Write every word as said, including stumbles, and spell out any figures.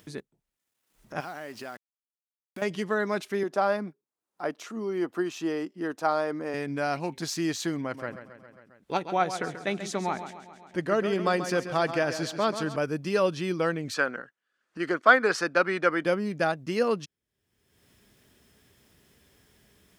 it. All right, Jack. Thank you very much for your time. I truly appreciate your time and uh, hope to see you soon, my friend. Likewise, sir. Thank you so much. The Guardian Mindset Podcast is sponsored by the D L G Learning Center. You can find us at w w w dot d l g